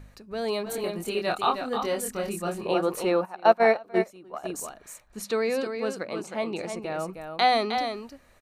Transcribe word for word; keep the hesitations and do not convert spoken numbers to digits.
William to get the data off of the disk, but he wasn't able to. However, Lucy was. The story was written ten years ago, and